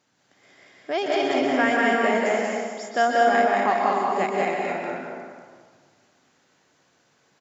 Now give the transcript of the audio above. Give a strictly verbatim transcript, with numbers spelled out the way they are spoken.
Where can I find the best stir-fry pork with black pepper?